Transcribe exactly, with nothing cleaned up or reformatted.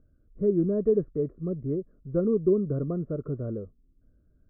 हे युनायटेड स्टेट्समध्ये जणू दोन धर्मांसारखं झालं.